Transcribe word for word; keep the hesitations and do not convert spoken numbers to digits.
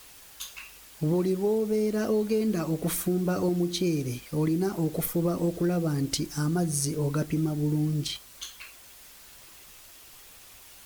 Buli lw'obeera ogenda okufumba omuceere olina okufuba okulaba nti amazzi ogapima bulungi.